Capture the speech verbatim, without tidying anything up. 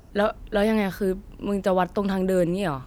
แล้วแล้วยังไงคือมึงจะวัดตรงทางเดินงี้เหรอ